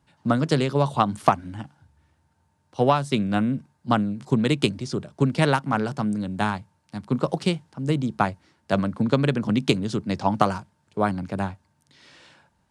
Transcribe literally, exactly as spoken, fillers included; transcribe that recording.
มันก็จะเรียกว่าความฝันฮะเพราะว่าสิ่งนั้นมันคุณไม่ได้เก่งที่สุดอ่ะคุณแค่รักมันแล้วทำเงินได้นะคุณก็โอเคทำได้ดีไปแต่มันคุณก็ไม่ได้เป็นคนที่เก่งที่สุดในท้องตลาดจะว่าอย่างนั้นก็ได้